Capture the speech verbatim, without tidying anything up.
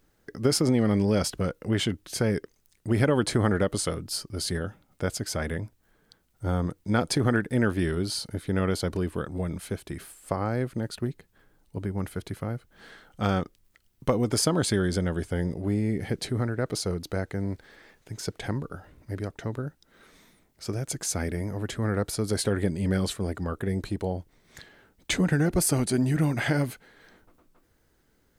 this isn't even on the list, but we should say we had over two hundred episodes this year. That's exciting. Um, not two hundred interviews. If you notice, I believe we're at one fifty-five next week. We'll be one fifty-five. Uh, but with the summer series and everything, we hit two hundred episodes back in, I think, September, maybe October. So that's exciting. Over two hundred episodes. I started getting emails from like marketing people. two hundred episodes and you don't have